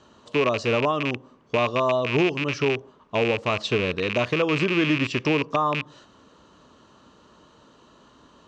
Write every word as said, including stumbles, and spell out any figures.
پښتو راسې روانو خو هغه روغ نه شو او وفات شوی دی. داخله وزیر ویلي دي چې ټول قام